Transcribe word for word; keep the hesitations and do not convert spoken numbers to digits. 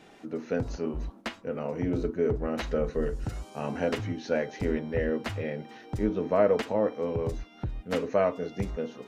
defensive. You know, he was a good run stuffer, um, had a few sacks here and there, and he was a vital part of, you know, the Falcons' defense for